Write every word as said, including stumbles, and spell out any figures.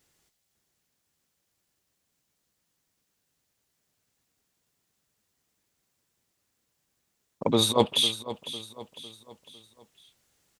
بالظبط بالظبط بالظبط بالظبط بالظبط.